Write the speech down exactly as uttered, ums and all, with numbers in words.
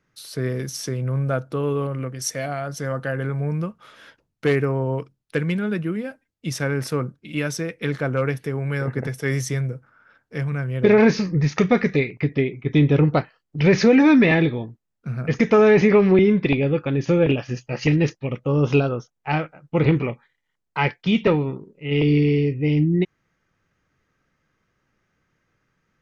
se, se inunda todo, lo que sea, se va a caer el mundo, pero termina la lluvia y sale el sol y hace el calor este húmedo que te estoy diciendo. Es una Pero mierda. resu- disculpa que te, que te, que te interrumpa. Resuélveme algo. Ajá. Es que todavía sigo muy intrigado con eso de las estaciones por todos lados. Ah, por ejemplo, aquí te, eh, de